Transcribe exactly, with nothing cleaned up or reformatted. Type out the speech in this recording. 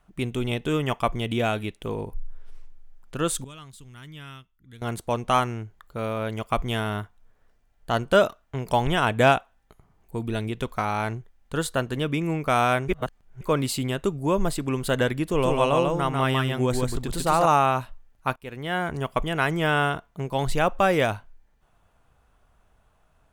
pintunya itu nyokapnya dia gitu. Terus gue langsung nanya dengan spontan ke nyokapnya, "Tante, engkongnya ada?" Gue bilang gitu kan. Terus tantenya bingung kan. Kondisinya tuh gue masih belum sadar gitu loh kalau nama yang gue sebut, sebut itu salah. Akhirnya nyokapnya nanya, "Engkong siapa ya?"